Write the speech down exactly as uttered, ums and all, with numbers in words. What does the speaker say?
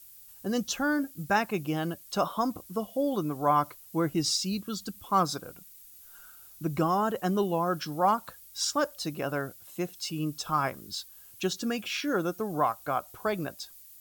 and then turn back again to hump the hole in the rock where his seed was deposited. The god and the large rock slept together fifteen times, just to make sure that the rock got pregnant.